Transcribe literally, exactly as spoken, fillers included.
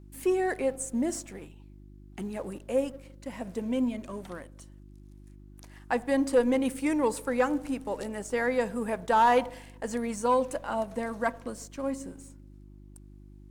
fear its mystery, and yet we ache to have dominion over it. I've been to many funerals for young people in this area who have died as a result of their reckless choices.